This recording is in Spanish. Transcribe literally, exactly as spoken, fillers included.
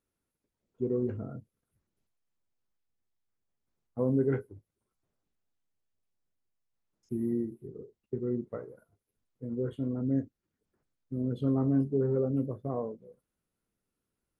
Quiero viajar. ¿A dónde crees tú? Sí, quiero, quiero ir para allá. Tengo eso en la mente. Tengo eso en la mente desde el año pasado. Pero